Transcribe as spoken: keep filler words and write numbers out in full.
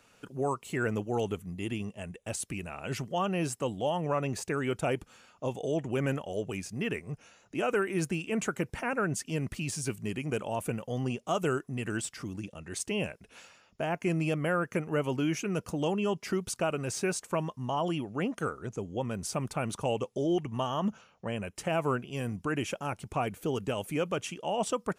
work here in the world of knitting and espionage. One is the long-running stereotype of old women always knitting. The other is the intricate patterns in pieces of knitting that often only other knitters truly understand. Back in the American Revolution, the colonial troops got an assist from Molly Rinker. The woman, sometimes called Old Mom, ran a tavern in British-occupied Philadelphia, but she also